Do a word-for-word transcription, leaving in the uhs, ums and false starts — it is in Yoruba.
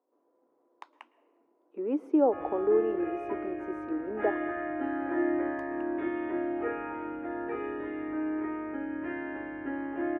Ìrísí ọ̀kan lórí ìrísí bíi ti sìlíńdà.